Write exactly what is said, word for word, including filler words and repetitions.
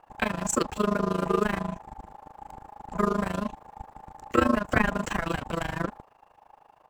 อ่านหนังสือพิมพ์วันนี้หรือยังรู้ไหมเรื่องนักแปลบนข่าวใหญ่ไปแล้ว